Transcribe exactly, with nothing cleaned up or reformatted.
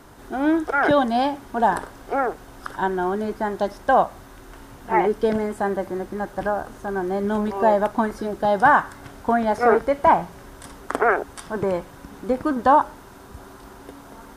うん、うん、今日ね、ほら、うん、あのお姉ちゃんたちと、あのイケメンさんたちの来なったら、そのね、飲み会は、懇親会は、今夜そう言ってたい。うん。ほんで、でくんど。